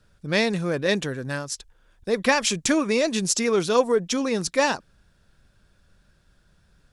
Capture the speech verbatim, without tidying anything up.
The man who had entered announced, "They've captured two of the engine stealers over at Julian's Gap."